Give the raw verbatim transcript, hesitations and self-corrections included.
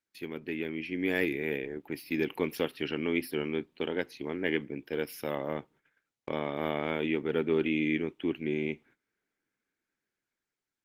insieme a degli amici miei e questi del consorzio ci hanno visto e ci hanno detto ragazzi ma non è che vi interessa uh, gli operatori notturni